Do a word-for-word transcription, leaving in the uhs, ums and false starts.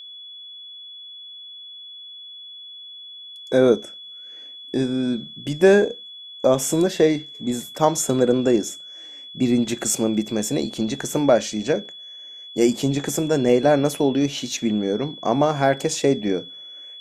Evet. Ee, bir de aslında şey biz tam sınırındayız. Birinci kısmın bitmesine ikinci kısım başlayacak. Ya ikinci kısımda neyler nasıl oluyor hiç bilmiyorum. Ama herkes şey diyor.